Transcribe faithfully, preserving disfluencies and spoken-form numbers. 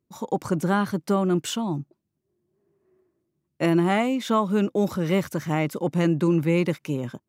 op gedragen toon een psalm. En hij zal hun ongerechtigheid op hen doen wederkeren.